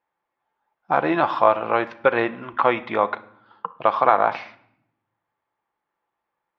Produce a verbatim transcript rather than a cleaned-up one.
Ar un ochr yr oedd bryn coediog, yr ochr arall